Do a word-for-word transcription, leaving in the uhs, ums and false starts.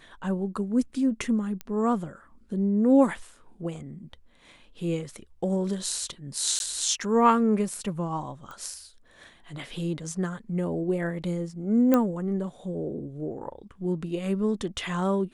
I will go with you to my brother, the North Wind. He is the oldest and strongest of all of us, and if he does not know where it is, no one in the whole world will be able to tell